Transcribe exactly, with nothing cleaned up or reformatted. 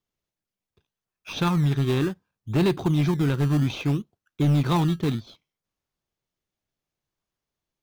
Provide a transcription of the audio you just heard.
Charles Myriel, dès les premiers jours de la Révolution, émigra en Italie.